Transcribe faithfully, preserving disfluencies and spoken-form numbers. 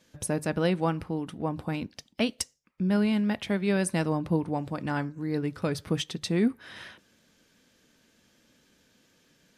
episodes, I believe. One pulled one point eight million Metro viewers, and the other one pulled one point nine, really close push to two.